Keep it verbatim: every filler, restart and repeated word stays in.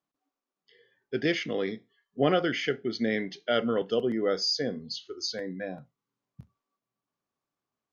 Additionally, one other ship was named Admiral W S Sims for the same man.